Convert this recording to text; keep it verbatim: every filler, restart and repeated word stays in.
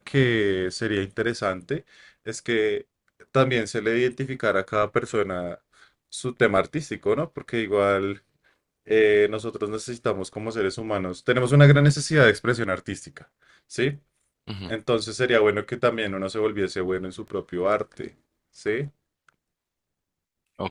que sería interesante es que también se le identificara a cada persona su tema artístico, ¿no? Porque igual eh, nosotros necesitamos como seres humanos, tenemos una gran necesidad de expresión artística, ¿sí? Ujú. Entonces sería bueno que también uno se volviese bueno en su propio arte, ¿sí?